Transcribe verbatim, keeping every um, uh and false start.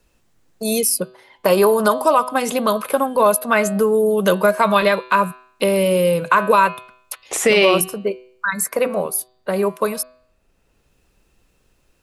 Isso. Daí eu não coloco mais limão porque eu não gosto mais do, do guacamole a- a- é, aguado. Eu Sei. gosto dele mais cremoso. Daí eu ponho